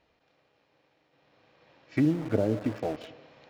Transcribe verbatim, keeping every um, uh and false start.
фильм гравити фолз